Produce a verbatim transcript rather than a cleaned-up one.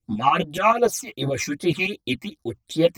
मार्जालस्य इव शुचिः इति उच्यते।